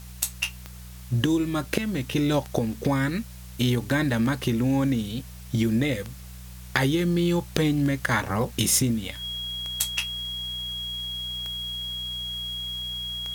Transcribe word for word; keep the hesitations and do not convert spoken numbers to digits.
Dul ma keme ki lok kom kwan i Uganda ma kilwongo ni U N E B aye miyo peny me kato i cinia.